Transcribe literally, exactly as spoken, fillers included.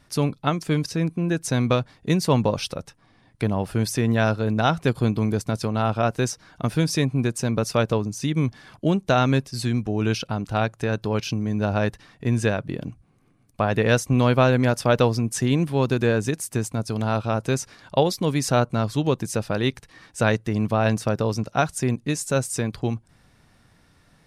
am fünfzehnten Dezember in Sombor statt. Genau fünfzehn Jahre nach der Gründung des Nationalrates am fünfzehnten Dezember zweitausendsieben und damit symbolisch am Tag der deutschen Minderheit in Serbien. Bei der ersten Neuwahl im Jahr zweitausendzehn wurde der Sitz des Nationalrates aus Novi Sad nach Subotica verlegt. Seit den Wahlen zweitausendachtzehn ist das Zentrum